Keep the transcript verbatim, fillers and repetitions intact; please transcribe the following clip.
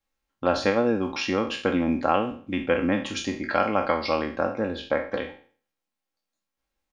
La seva deducció experimental li permet justificar la causalitat de l'espectre.